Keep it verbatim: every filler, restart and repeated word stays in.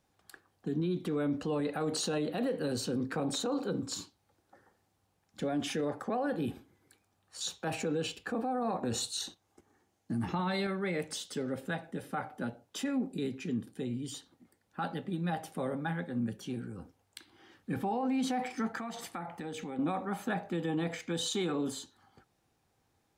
the need to employ outside editors and consultants to ensure quality, specialist cover artists, and higher rates to reflect the fact that two agent fees had to be met for American material. If all these extra cost factors were not reflected in extra sales,